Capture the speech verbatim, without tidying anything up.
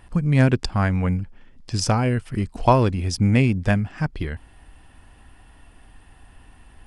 Point me out a time when desire for equality has made them happier.